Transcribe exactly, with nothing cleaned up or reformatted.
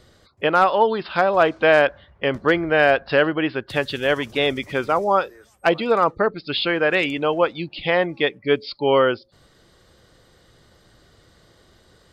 And I always highlight that and bring that to everybody's attention in every game, because I want I do that on purpose to show you that, hey, you know what, you can get good scores